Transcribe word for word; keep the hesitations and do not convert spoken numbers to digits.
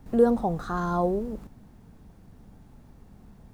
เรื่องของเขา